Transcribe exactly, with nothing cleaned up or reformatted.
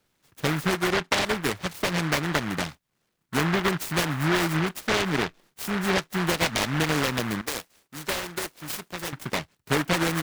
전 세계로 빠르게 확산한다는 겁니다. 영국은 지난 유월 이후 처음으로 신규 확진자가 만 명을 넘었는데 이 가운데 구십 퍼센트가 델타 변이